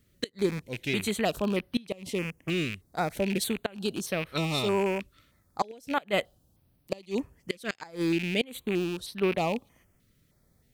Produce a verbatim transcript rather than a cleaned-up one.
third lane, okay. which is like from the T junction, mm. uh, from the Sultan Gate itself. Uh-huh. So I was not that laju. That's why I managed to slow down.